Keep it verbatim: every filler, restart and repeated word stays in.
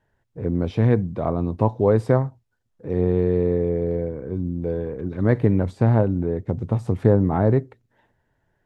مشاهد على نطاق واسع. آه، ال- الأماكن نفسها اللي كانت بتحصل فيها المعارك.